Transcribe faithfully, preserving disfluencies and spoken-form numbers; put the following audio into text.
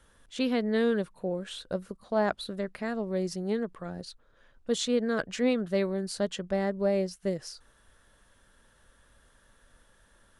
She had known, of course, of the collapse of their cattle-raising enterprise, but she had not dreamed they were in such a bad way as this.